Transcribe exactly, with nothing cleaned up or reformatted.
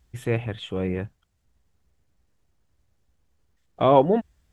ساحر شوية. اه، ممكن.